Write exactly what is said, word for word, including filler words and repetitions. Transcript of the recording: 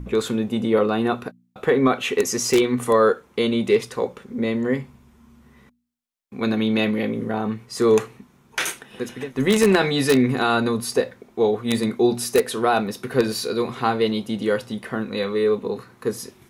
modules from the D D R lineup. Pretty much it's the same for any desktop memory. When I mean memory, I mean RAM. So let's begin. The reason I'm using uh, an old stick, well, using old sticks of RAM is because I don't have any D D R three currently available. Because